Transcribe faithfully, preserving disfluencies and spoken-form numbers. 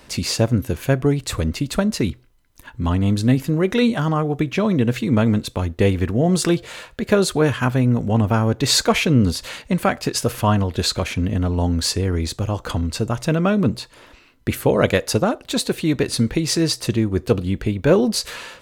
twenty-seventh of February twenty twenty. My name's Nathan Wrigley, and I will be joined in a few moments by David Wormsley because we're having one of our discussions. In fact, it's the final discussion in a long series, but I'll come to that in a moment. Before I get to that, just a few bits and pieces to do with W P Builds.